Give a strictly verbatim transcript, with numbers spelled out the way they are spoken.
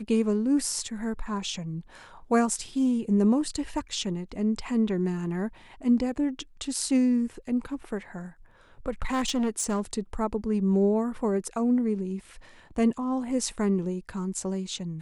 gave a loose to her passion, whilst he, in the most affectionate and tender manner, endeavoured to soothe and comfort her. But passion itself did probably more for its own relief than all his friendly consolation.